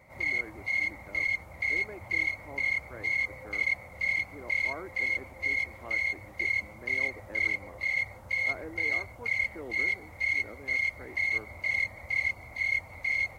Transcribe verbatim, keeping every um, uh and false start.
familiar with Sumiko. They make things called cranks, which are, you know, art and education products that you get mailed every month. Uh, and they are for children, and, you know, they have crates for